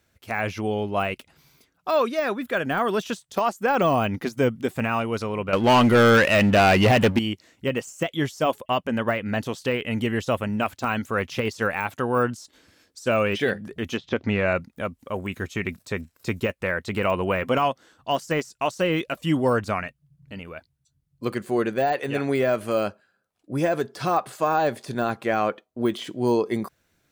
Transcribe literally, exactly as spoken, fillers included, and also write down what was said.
casual, like, oh, yeah, we've got an hour. Let's just toss that on, because the, the finale was a little bit longer, and uh, you had to be you had to set yourself up in the right mental state and give yourself enough time for a chaser afterwards. So it sure. it just took me a, a, a week or two to, to to get there, to get all the way. But I'll I'll say I'll say a few words on it anyway. Looking forward to that, and yeah. then we have uh, we have a top five to knock out, which will include